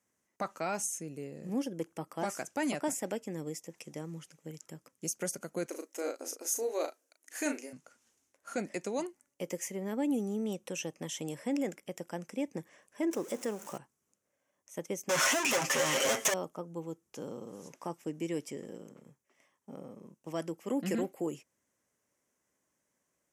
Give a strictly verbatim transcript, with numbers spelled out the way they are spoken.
показ или... Может быть, показ. Показ, понятно. Показ собаки на выставке, да, можно говорить так. Есть просто какое-то вот слово «хендлинг». Хэн... Это он? Это к соревнованию не имеет тоже отношения. Хендлинг – это конкретно... Хендл – это рука. Соответственно, хендлинг – это как бы вот как вы берете поводок в руки угу. рукой.